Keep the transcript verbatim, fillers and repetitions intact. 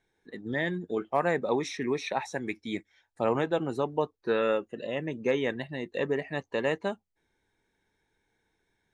الإدمان والحوار هيبقى وِش لوِش أحسن بكتير، فلو نقدر نضبّط في الأيام الجاية إن إحنا نتقابل إحنا التلاتة